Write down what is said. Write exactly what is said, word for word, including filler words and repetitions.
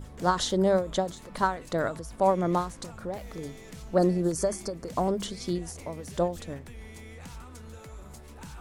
Lacheneur judged the character of his former master correctly when he resisted the entreaties of his daughter.